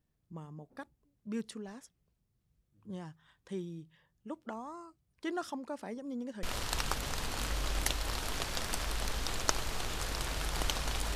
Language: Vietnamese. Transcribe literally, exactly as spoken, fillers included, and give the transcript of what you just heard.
mà một cách build to last. Yeah. Thì lúc đó chứ nó không có phải giống như những cái thời